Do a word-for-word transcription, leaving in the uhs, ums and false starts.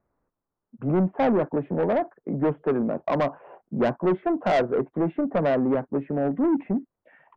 bilimsel yaklaşım olarak gösterilmez. Ama yaklaşım tarzı etkileşim temelli yaklaşım olduğu için